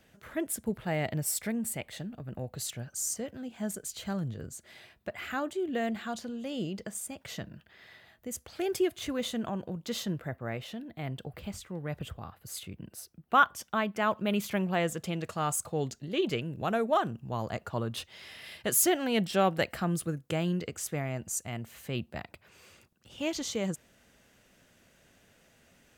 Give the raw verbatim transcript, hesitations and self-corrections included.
Principal player in a string section of an orchestra certainly has its challenges, but how do you learn how to lead a section? There's plenty of tuition on audition preparation and orchestral repertoire for students, but I doubt many string players attend a class called Leading one oh one while at college. It's certainly a job that comes with gained experience and feedback. Here to share his